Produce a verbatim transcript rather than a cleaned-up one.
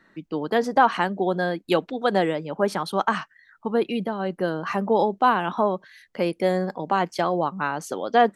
居多。但是到韩国呢，有部分的人也会想说啊，会不会遇到一个韩国欧巴，然后可以跟欧巴交往啊什么？但